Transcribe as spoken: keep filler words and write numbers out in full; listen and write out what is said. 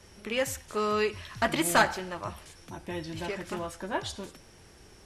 Блеск отрицательного. Вот. Опять же, эффекта. Да, хотела сказать, что